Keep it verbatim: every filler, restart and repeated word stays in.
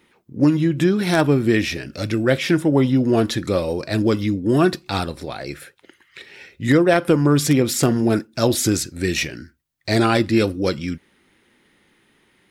When you do have a vision, a direction for where you want to go and what you want out of life, you're at the mercy of someone else's vision, an idea of what you